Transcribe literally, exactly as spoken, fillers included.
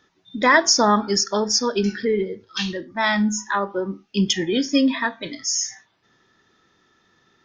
That song is also included on the band's album "Introducing Happiness".